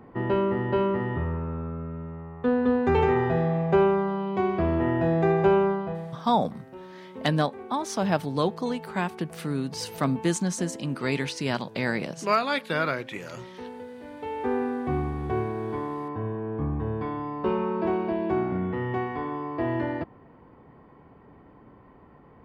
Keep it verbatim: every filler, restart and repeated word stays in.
home. And they'll also have locally crafted foods from businesses in greater Seattle areas. Well, I like that idea.